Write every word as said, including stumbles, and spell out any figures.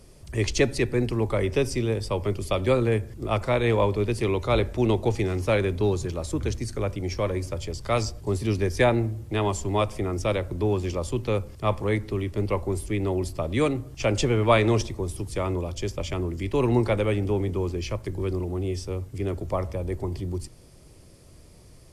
excepție pentru localitățile sau pentru stadioanele la care autoritățile locale pun o cofinanțare de douăzeci la sută. Știți că la Timișoara există acest caz. Consiliul Județean ne-am asumat finanțarea cu douăzeci la sută a proiectului pentru a construi noul stadion și a începe pe banii noștri construcția anul acesta și anul viitor, urmând ca de-abia din două mii douăzeci și șapte Guvernul României să vină cu partea de contribuție.